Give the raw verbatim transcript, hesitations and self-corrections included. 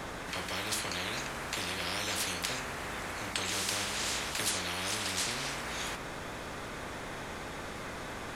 Papá de los foneros que llegaba de la finca, un Toyota que sonaba durísimo.